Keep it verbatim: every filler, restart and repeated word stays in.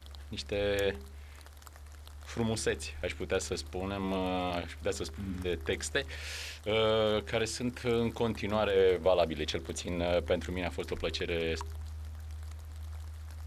niște frumuseți, aș putea să spunem, aș putea să spun de texte, care sunt în continuare valabile, cel puțin pentru mine a fost o plăcere